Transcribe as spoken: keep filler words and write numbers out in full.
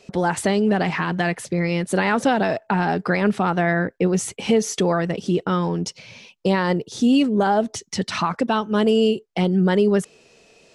blessing that I had that experience. And I also had a, a grandfather. It was his store that he owned, and he loved to talk about money, and money was